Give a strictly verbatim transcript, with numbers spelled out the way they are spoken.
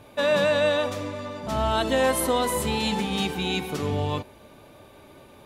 Adesso si livi fro